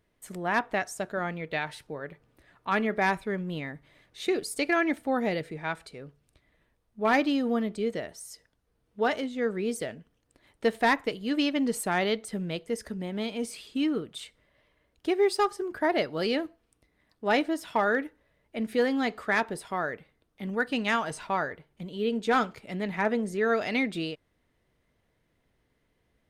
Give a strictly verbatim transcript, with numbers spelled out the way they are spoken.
Slap that sucker on your dashboard, on your bathroom mirror. Shoot, stick it on your forehead if you have to. Why do you want to do this? What is your reason? The fact that you've even decided to make this commitment is huge. Give yourself some credit, will you? Life is hard, and feeling like crap is hard, and working out is hard, and eating junk and then having zero energy.